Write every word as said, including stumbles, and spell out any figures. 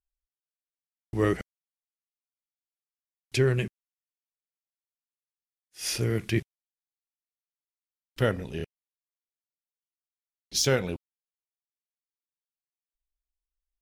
Work. Turn it. Thirty. Permanently. Certainly.